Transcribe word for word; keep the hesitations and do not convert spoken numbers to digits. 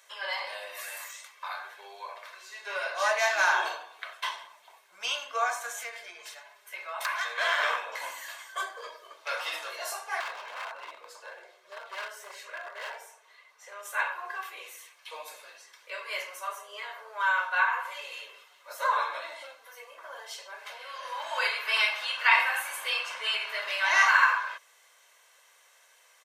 É, ah, boa. Olha lá. Mim gosta de cerveja. Você gosta? Eu só pego nada aí, gostaria. Meu Deus, você jura, meu Deus? Você não sabe como que eu fiz. Como você fez? Eu mesma, sozinha, com a base e... Mas tá não, não vou fazer nem lanche. Agora que o Lu, ele vem aqui e traz assistente dele também, olha lá.